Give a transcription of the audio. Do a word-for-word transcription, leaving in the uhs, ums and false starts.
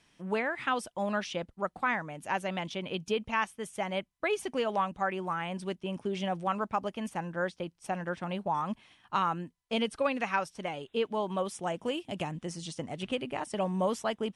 warehouse ownership requirements. As I mentioned, it did pass the Senate basically along party lines with the inclusion of one Republican senator, State Senator Tony Hwang, um, and it's going to the House today. It will most likely, again, this is just an educated guess, it'll most likely